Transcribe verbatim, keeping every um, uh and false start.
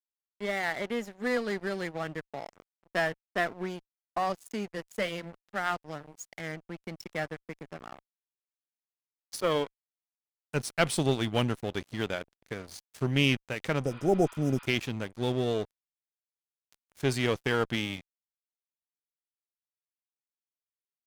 Yeah, it is really, really wonderful that that we all see the same problems and we can together figure them out. So that's absolutely wonderful to hear that, because for me, that kind of the global communication, that global physiotherapy